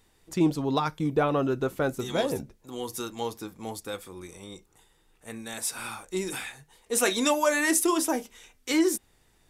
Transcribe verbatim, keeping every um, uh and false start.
teams will lock you down on the defensive yeah, end. Most, most, most, most definitely. And, and that's uh, it's like, you know what it is too. It's like, is